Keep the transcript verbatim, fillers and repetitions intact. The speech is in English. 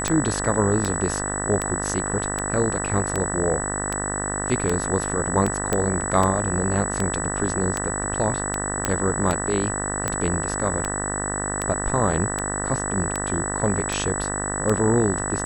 two discoverers of this awkward secret held a council of war. Vickers was for at once calling the guard and announcing to the prisoners that the plot, whatever it might be, had been discovered. But Pine, accustomed to convict ships, overruled this